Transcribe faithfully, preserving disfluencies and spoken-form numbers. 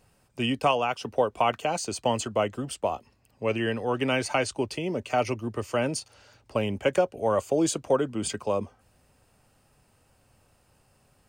The Utah Lax Report podcast is sponsored by GroupSpot. Whether you're an organized high school team, a casual group of friends playing pickup, or a fully supported booster club,